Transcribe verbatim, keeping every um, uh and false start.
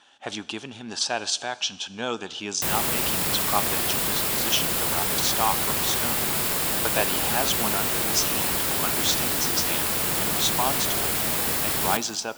Have you given him the satisfaction to know that he is not making his providential disposition around a stock or a stone, but that he has one under his hand who understands his hand and responds to it, and rises up